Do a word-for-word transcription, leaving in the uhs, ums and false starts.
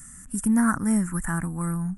He cannot live without a world.